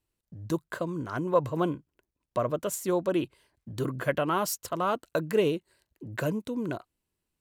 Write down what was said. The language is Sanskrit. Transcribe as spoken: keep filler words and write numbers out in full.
दुःखं नान्वभवन् पर्वतस्योपरि दुर्घटनास्थलात् अग्रे गन्तुं न।